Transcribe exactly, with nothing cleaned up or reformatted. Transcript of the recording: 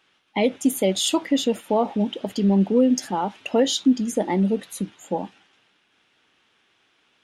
Als die seldschukische Vorhut auf die Mongolen traf, täuschten diese einen Rückzug vor.